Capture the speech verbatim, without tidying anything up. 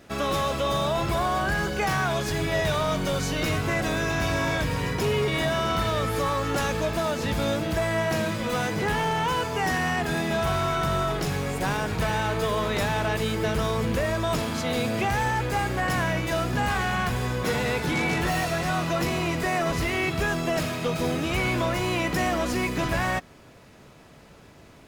どこにもいてほしくない